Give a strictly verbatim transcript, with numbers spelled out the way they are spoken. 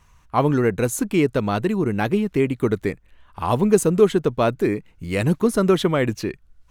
அவங்களோட டிரஸ்ஸுக்கு ஏத்த மாதிரி ஒரு நகைய தேடிக் கொடுத்தேன், அவங்க சந்தோஷத்த பாத்து எனக்கும் சந்தோஷமாயிடுச்சு.